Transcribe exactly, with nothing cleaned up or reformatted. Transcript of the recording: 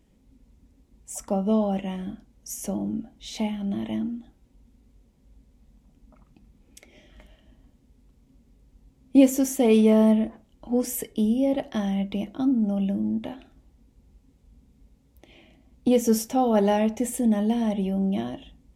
ska vara som tjänaren. Jesus säger, hos er är det annorlunda. Jesus talar till sina lärjungar